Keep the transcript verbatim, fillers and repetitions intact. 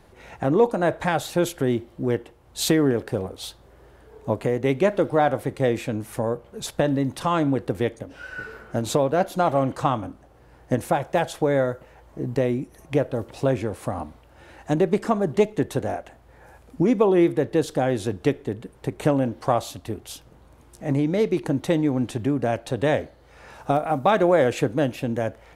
And looking at past history with serial killers, okay, they get the gratification for spending time with the victim. And so that's not uncommon. In fact, that's where they get their pleasure from. And they become addicted to that. We believe that this guy is addicted to killing prostitutes. And he may be continuing to do that today. Uh, and by the way, I should mention that